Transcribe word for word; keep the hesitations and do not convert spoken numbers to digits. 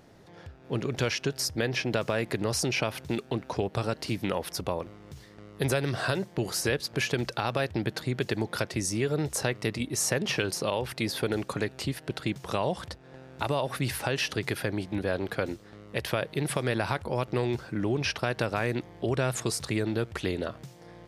und unterstützt Menschen dabei, Genossenschaften und Kooperativen aufzubauen. In seinem Handbuch Selbstbestimmt Arbeiten, Betriebe demokratisieren zeigt er die Essentials auf, die es für einen Kollektivbetrieb braucht, aber auch wie Fallstricke vermieden werden können, etwa informelle Hackordnung, Lohnstreitereien oder frustrierende Pläne.